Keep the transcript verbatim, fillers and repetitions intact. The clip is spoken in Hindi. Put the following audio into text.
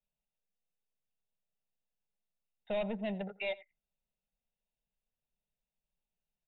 चौबीस घंटे तो क्या है।